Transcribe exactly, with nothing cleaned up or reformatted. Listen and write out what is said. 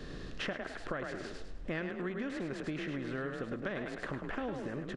checks prices, and reducing the specie reserves of the banks compels them to